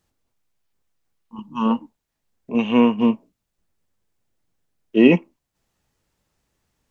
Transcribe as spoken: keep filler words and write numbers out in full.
Ujú, ujú, ujú. ¿Y?